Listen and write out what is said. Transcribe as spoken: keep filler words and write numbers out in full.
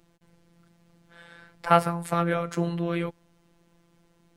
他曾发表众多有